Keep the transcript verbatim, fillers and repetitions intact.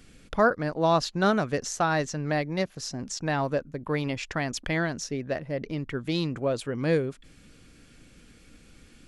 apartment lost none of its size and magnificence now that the greenish transparency that had intervened was removed.